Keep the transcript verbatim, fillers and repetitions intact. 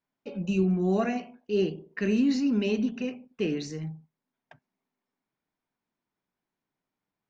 Di umore e crisi mediche tese.